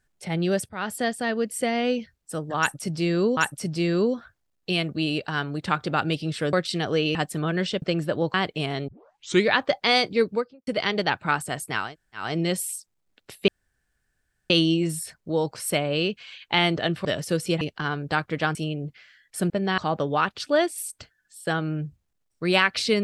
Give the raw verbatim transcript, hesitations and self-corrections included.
tenuous process, I would say. It's a lot to do, lot to do. And we um, we talked about making sure, fortunately, had some ownership things that we'll add in. So you're at the end, you're working to the end of that process now. Now in this phase, we'll say, and unfortunately, the associate, um, Doctor Johnson, something that called the watch list, some reactions